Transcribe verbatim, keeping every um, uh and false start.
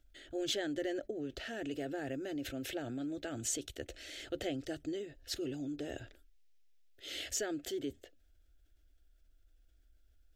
Hon kände den outhärdliga värmen ifrån flamman mot ansiktet och tänkte att nu skulle hon dö. Samtidigt